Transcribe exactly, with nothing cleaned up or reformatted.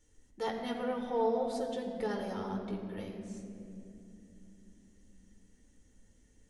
that never a hall such a galliard did grace.